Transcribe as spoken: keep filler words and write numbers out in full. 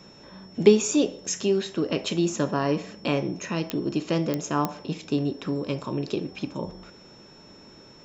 basic skills to actually survive and try to defend themselves if they need to and communicate with people